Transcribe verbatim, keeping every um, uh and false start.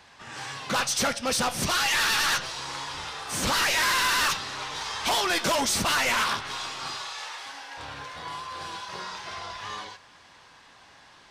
God's church must have fire. Fire. Holy Ghost fire.